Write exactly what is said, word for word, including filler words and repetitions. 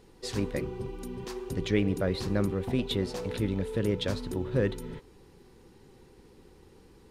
sleeping. The Dreamy boasts a number of features, including a fully adjustable hood,